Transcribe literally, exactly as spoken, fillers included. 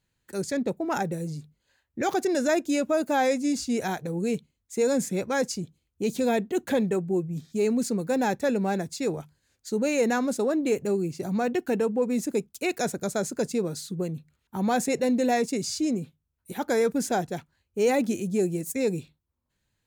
ƙarshenta kuma a daji. Lokacin da zaki ya farka ya ji shi a ɗaure sai ransa ya ɓaci, ya kira dukkan dabbobi ya yi musu magana ta lumana cewa su bayyana masa wanda ya ɗaure shi, amma duka dabbobi suka ƙeƙasa ƙasa suka ce ba su bane, amma sai ɗan dila ya ce shi ne. Haka ya fusata ya yage igiyar ya tsere.